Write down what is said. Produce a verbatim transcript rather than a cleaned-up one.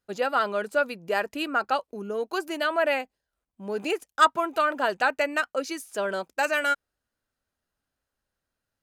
म्हजे वांगडचो विद्यार्थी म्हाका उलोवंकच दिना मरे, मदींच आपूण तोंड घालता तेन्ना अशी सणकता जाणा.